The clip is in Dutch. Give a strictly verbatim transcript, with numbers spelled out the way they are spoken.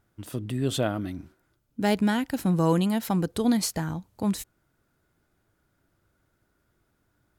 Verduurzaming. Bij het maken van woningen van beton en staal komt